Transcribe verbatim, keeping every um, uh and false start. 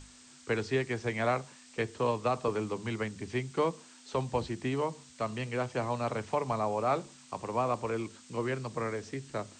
pero sí hay que señalar que estos datos del dos mil veinticinco son positivos también gracias a una reforma laboral aprobada por el gobierno progresista